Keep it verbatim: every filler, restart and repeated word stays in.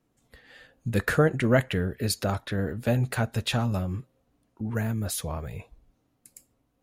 The current director is Doctor Venkatachalam Ramaswamy.